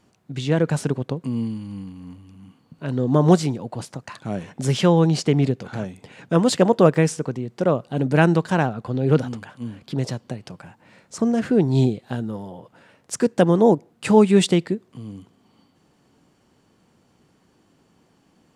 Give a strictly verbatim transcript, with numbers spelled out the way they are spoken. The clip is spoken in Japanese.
ビジュアル化すること、うーんあのまあ、文字に起こすとか、はい、図表にしてみるとか、はいまあ、もしくはもっと分かりやすいところで言ったらあのブランドカラーはこの色だとか決めちゃったりとか、うんうん、そんな風にあの作ったものを共有していく、うん